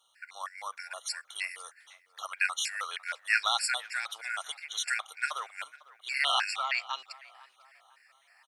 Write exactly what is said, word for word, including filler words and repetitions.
more more bets together coming down shortly. But last night, that's one. I think you just dropped another one. Yeah, and